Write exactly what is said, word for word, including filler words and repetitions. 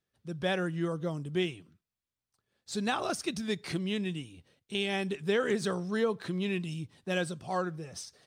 the better you are going to be. So now let's get to the community. And there is a real community that is a part of this.